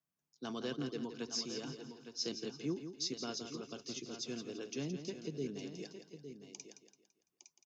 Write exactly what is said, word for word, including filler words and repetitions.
La moderna democrazia sempre più si basa sulla partecipazione della gente e dei media.